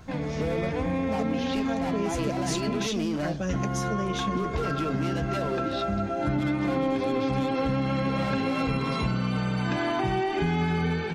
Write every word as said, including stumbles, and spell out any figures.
Vamos de papai, ela rindo de mim, né? Não perdi o medo até hoje.